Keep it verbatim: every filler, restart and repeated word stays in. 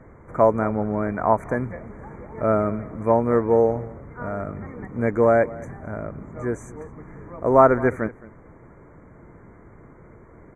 called nine one one often. Um, vulnerable, um, neglect, um, just a lot of different